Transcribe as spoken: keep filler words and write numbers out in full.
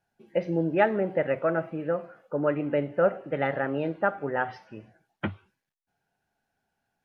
Es mundialmente reconocido como el inventor de la herramienta Pulaski.